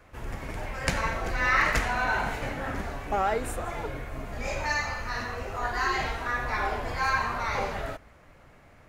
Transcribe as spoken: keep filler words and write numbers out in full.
ตายซะ